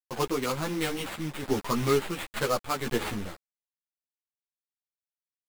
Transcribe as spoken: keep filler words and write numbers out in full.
적어도 열한 명이 숨지고 건물 수십 채가 파괴됐습니다.